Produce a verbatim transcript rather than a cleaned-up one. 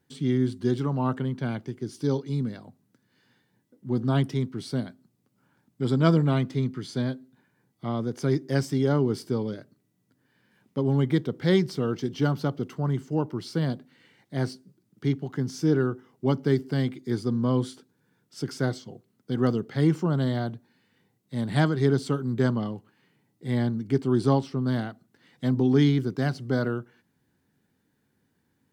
used digital marketing tactic is still email with nineteen percent. There's another nineteen percent uh, that say S E O is still it. But when we get to paid search, it jumps up to twenty-four percent as people consider what they think is the most successful. They'd rather pay for an ad and have it hit a certain demo and get the results from that and believe that that's better